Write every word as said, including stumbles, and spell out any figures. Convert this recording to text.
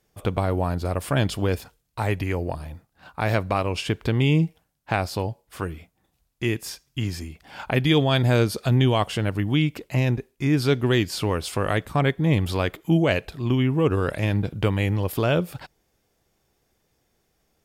to buy wines out of France with Ideal Wine. I have bottles shipped to me, hassle-free. It's easy. Ideal Wine has a new auction every week and is a great source for iconic names like Ouet, Louis Roeder, and Domaine Leflaive.